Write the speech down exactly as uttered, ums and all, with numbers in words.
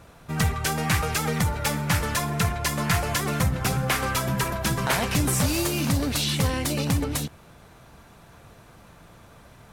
I can see you shining.